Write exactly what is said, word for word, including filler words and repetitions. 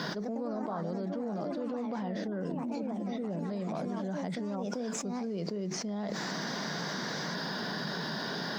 你的工作能保留得住呢？最终不还是还是人类嘛，就是还是要和自己最亲爱。